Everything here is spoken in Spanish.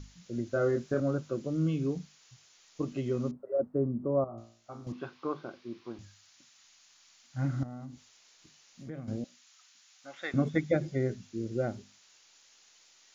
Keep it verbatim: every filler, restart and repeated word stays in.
Elizabeth se molestó conmigo porque yo no estoy atento a, a muchas cosas y pues, ajá, bueno, eh, no sé, no sé qué hacer, de verdad.